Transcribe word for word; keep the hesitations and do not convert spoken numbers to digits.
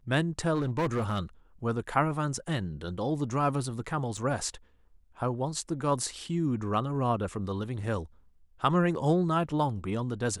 Men tell in Bodrahan, where the caravans end and all the drivers of the camels rest, how once the gods hewed Ranarada from the living hill, hammering all night long beyond the desert.